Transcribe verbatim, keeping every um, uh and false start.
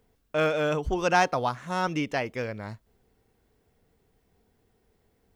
เออเออพูดก็ได้แต่ว่าห้ามดีใจเกินนะ